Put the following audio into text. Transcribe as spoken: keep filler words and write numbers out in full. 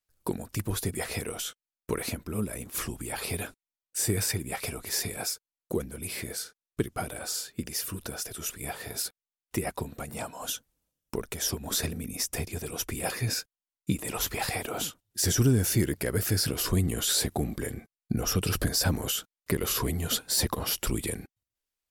como tipos de viajeros. Por ejemplo, la influviajera. Seas el viajero que seas, cuando eliges, preparas y disfrutas de tus viajes, te acompañamos, porque somos el Ministerio de los Viajes y de los Viajeros. Se suele decir que a veces los sueños se cumplen. Nosotros pensamos que los sueños se construyen.